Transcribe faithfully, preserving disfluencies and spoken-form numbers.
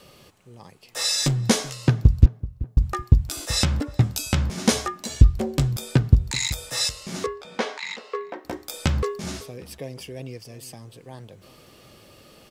like. So it's going through any of those sounds at random.